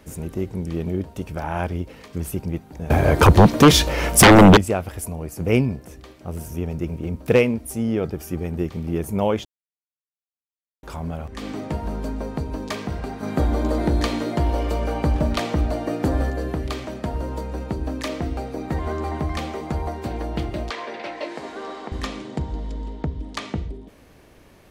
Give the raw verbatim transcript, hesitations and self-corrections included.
Dass es nicht irgendwie nötig wäre, weil es irgendwie äh, kaputt ist, sondern weil sie einfach ein neues wollen. Also sie wollen irgendwie im Trend sein oder sie wollen irgendwie ein neues Kamera.